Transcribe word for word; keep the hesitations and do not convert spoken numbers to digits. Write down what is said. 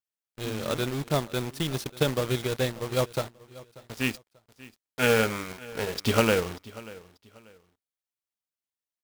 Øh, og den udkom den tiende september, hvilket er dagen, hvor vi optager. Præcis. Øhm, men de holder jo, de holder jo, de holder jo